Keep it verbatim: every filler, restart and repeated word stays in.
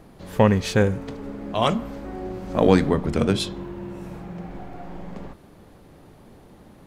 Funny shit. On? How well you work with others?